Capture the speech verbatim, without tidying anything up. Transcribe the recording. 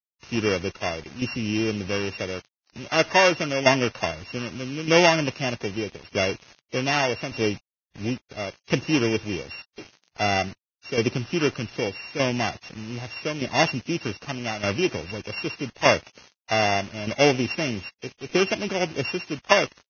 computer of the car, the E C U and the various other. Our cars are no longer cars. They're no longer mechanical vehicles, right? They're now essentially uh, computer with wheels. Um, so the computer controls so much, and we have so many awesome features coming out in our vehicles, like assisted park, um, and all of these things. If, if there's something called assisted park,